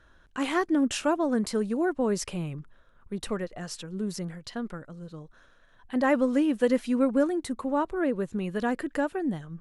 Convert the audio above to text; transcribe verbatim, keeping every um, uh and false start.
"I had no trouble until your boys came," retorted Esther, losing her temper a little, "and I believe that if you were willing to cooperate with me that I could govern them."